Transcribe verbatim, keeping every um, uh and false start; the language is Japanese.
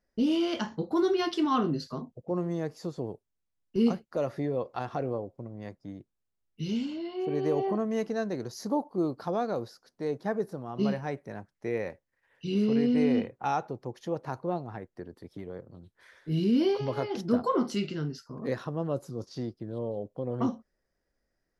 ええあ、お好み焼きもあるんですか？お好み焼き、そうそう。秋え、から冬は、あ、春はお好み焼き。それでお好ええみ焼きなんだけど、すごく皮が薄くて、キャベツもあんまりえ、入ってなくて、それで、ええあ、あと特徴はたくあんが入ってるっていう黄色い、うん、え細かくえど切った。この地域なんですか？え、浜松の地域のお好み、あ、